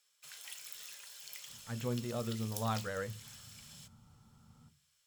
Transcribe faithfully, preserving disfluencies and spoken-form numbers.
I joined the others in the library.